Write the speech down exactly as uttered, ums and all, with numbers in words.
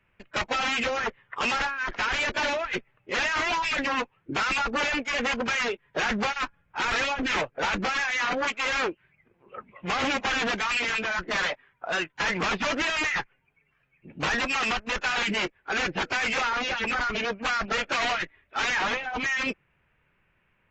તકો હોવી જોઈએ. અમારા કાર્યકર હોય એને હું સમજવું. ગામમાં કોઈ એમ કે છે કે ભાઈ રાજભા આ રહેવા દો, રાજભા આવવું છે એમ બળવું પડે છે ગામની અંદર. અત્યારે આજ વર્ષોથી અમે ભાજપમાં મત દેતા આવી છે અને છતાંય જો આવી અમારા વિરુદ્ધમાં બોલતા હોય અને હવે અમે એમ